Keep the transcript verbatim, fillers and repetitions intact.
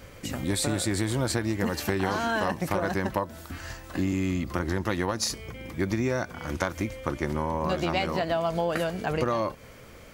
Jo sí, sí, és una sèrie que vaig fer jo fa relativament poc i, per exemple, jo vaig, jo diria Antàrtic, perquè no... No t'hi veig allò amb el mogollon, la veritat. Però